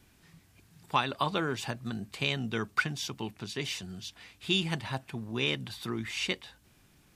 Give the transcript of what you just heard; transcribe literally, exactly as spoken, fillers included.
While others had maintained their principal positions, he had had to wade through shit.